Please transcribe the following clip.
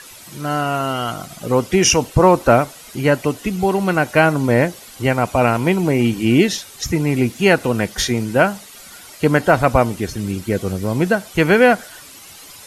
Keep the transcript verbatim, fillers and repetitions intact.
να ρωτήσω πρώτα για το τι μπορούμε να κάνουμε για να παραμείνουμε υγιείς στην ηλικία των εξήντα και μετά θα πάμε και στην ηλικία των εβδομήντα και βέβαια